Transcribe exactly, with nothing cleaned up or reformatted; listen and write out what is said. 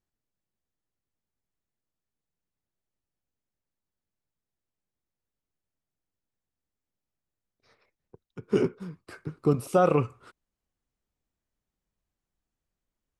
Con sarro.